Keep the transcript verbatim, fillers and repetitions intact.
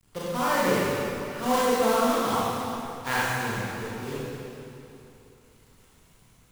The party! How has it gone on? Asked the detective.